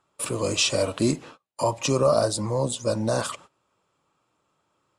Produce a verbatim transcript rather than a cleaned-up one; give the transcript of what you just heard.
آفریقای شرقی آبجو را از موز و نخل